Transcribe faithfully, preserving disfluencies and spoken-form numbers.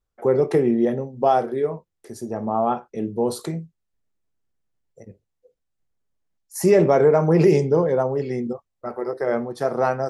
Recuerdo que vivía en un barrio que se llamaba El Bosque. Eh, Sí, el barrio era muy lindo, era muy lindo. Me acuerdo que había muchas ranas